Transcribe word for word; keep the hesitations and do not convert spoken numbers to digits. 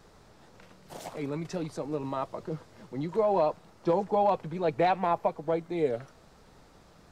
Hey, let me tell you something, little motherfucker. When you grow up, don't grow up to be like that motherfucker right there.